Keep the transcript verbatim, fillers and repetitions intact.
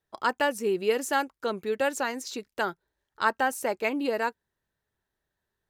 आतां झेवियर्सांत computer science शिकतां, आतां सॅकॅण्ड इयराक